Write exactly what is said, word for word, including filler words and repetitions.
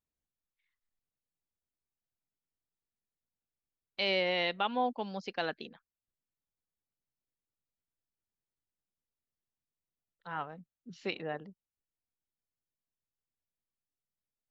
Eh, vamos con música latina. A ver, sí, dale.